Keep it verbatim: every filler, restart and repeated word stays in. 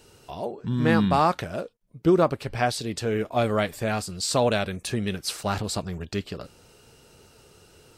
mm. Mount Barker built up a capacity to over eight thousand, sold out in two minutes flat or something ridiculous.